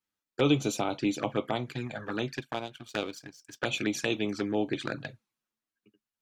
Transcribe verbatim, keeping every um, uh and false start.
Building societies offer banking and related financial services, especially savings and mortgage lending.